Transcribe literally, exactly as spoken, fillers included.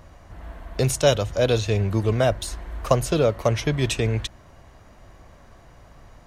Instead of editing Google Maps, consider contributing to